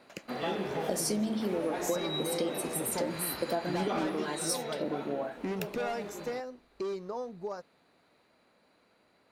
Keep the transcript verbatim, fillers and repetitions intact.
Assuming he will report of the state's existence, the government mobilizes for total war. Une peur externe et une angoisse.